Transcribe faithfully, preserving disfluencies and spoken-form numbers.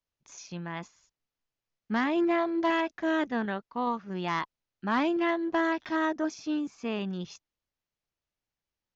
します。マイナンバーカードの交付やマイナンバーカード申請に